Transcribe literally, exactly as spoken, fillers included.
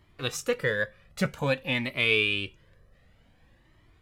the sticker to put in a